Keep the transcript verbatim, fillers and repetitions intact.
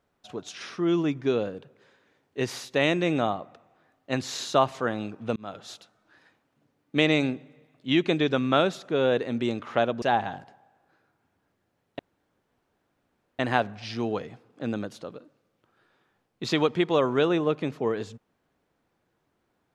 what's truly good is standing up and suffering the most. Meaning, you can do the most good and be incredibly sad and have joy in the midst of it. You see, what people are really looking for is